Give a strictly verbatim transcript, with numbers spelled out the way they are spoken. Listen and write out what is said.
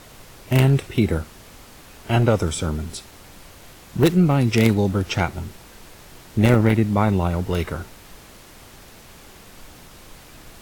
and Peter, and Other Sermons, written by J. Wilbur Chapman, narrated by Lyle Blaker.